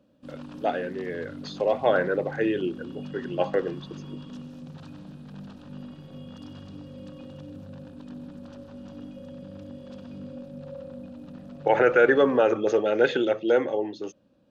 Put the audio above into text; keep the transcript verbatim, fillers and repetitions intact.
لا يعني الصراحة يعني أنا بحيي المخرج اللي أخرج المسلسل. واحنا تقريبا ما ما سمعناش الأفلام أو المسلسلات